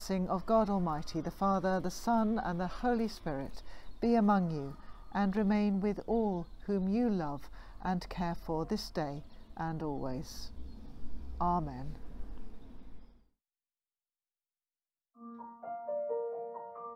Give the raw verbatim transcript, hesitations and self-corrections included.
blessing of God Almighty, the Father, the Son, and the Holy Spirit be among you and remain with all whom you love and care for this day and always. Amen.